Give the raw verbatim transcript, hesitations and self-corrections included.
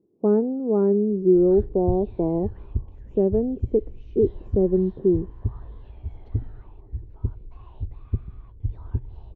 one one zero four four seven six eight seven two.